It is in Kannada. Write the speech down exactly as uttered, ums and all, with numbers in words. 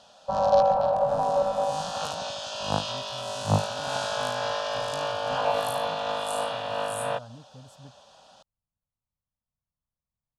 ಕೆಡಿಸ್ಬಿಟ್ಟು